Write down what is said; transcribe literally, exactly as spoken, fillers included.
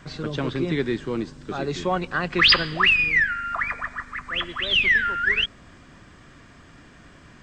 Facciamo sentire dei suoni così. Ah, dei suoni anche stranissimi. Di questo tipo oppure...